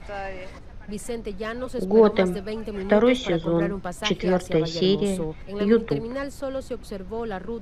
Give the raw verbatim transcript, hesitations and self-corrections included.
Готэм. Второй сезон. Четвертая серия. Ютуб.